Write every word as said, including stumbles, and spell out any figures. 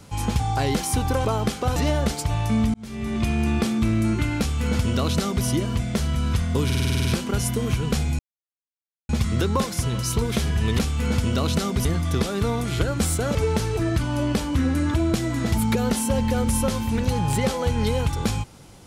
а я с утра попадет. Должно быть, я уже простужен. Да бог с ним, слушай, мне должно быть, я твой нужен совет. В конце концов, мне дела нету